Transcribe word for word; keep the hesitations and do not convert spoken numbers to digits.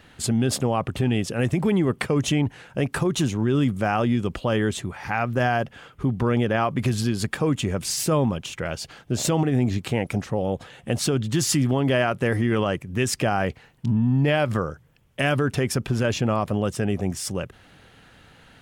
some missed no opportunities. And I think when you were coaching, I think coaches really value the players who have that, who bring it out, because as a coach, you have so much stress. There's so many things you can't control. And so to just see one guy out there who you're like, this guy never, ever takes a possession off and lets anything slip.